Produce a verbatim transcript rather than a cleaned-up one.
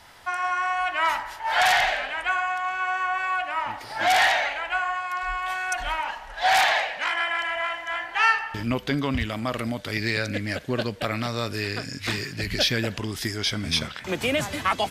No tengo ni la más remota idea, ni me acuerdo para nada de, de, de que se haya producido ese mensaje. ¿Me tienes a